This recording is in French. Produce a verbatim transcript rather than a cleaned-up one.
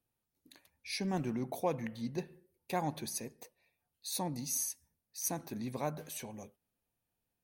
Chemin de Le Croix du Guide, quarante-sept, cent dix Sainte-Livrade-sur-Lot